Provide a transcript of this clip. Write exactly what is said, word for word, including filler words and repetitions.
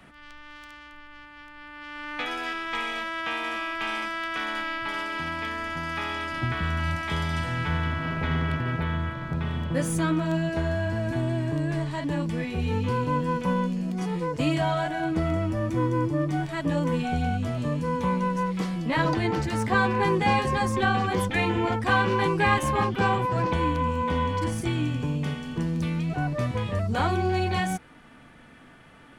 The summer had no breeze, the autumn had no leaves. Now winter's come and there's no snow, and spring will come and grass won't grow for me to see. Loneliness